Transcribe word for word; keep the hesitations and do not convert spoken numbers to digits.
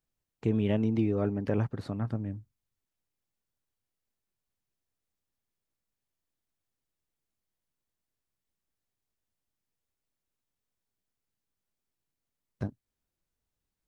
que miran individualmente a las personas también. Ta-